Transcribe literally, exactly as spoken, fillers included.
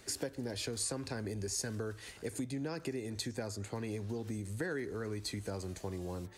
Expecting that show sometime in December. If we do not get it in two thousand twenty, it will be very early two thousand twenty-one.